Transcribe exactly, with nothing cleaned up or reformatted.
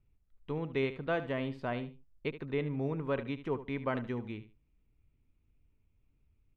ਤੂੰ ਦੇਖਦਾ ਜਾਈਂ ਸਾਈਂ, ਇੱਕ ਦਿਨ ਮੂਨ ਵਰਗੀ ਝੋਟੀ ਬਣ ਜੂੰਗੀ.